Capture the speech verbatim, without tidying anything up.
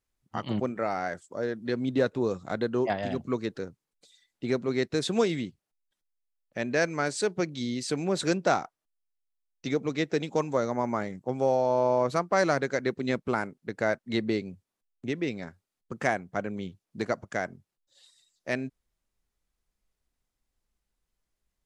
Aku mm-hmm. pun drive. Dia media tour. Ada yeah, tiga puluh yeah. kereta. tiga puluh kereta, semua E V. And then masa pergi, semua serentak. tiga puluh kereta ni konvoi ramai-ramai. Konvoi sampailah dekat dia punya plant. Dekat Gebeng. Gebeng lah. Pekan, pardon me. Dekat Pekan. And